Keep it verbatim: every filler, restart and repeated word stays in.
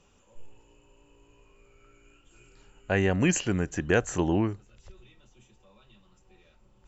а я мысленно тебя целую